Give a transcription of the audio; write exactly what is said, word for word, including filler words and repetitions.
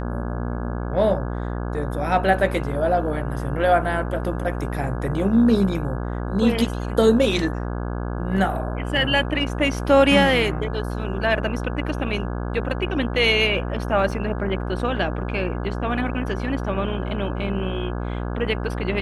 No, de toda esa plata que lleva la gobernación no le van a dar plata a un practicante, ni un mínimo, ni Pues quinientos mil. No. esa es la triste historia de, de los, la verdad, mis prácticas también, yo prácticamente estaba haciendo ese proyecto sola, porque yo estaba en esa organización, estaba en, un, en, un- en un- proyectos que ellos